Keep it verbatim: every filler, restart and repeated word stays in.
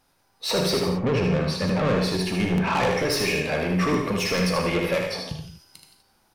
Subsequent measurements and analysis to even higher precision have improved constraints on the effect.